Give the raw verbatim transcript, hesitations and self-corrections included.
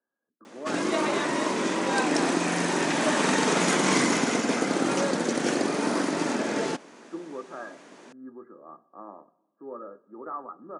中国菜依依不舍啊，做的油炸丸子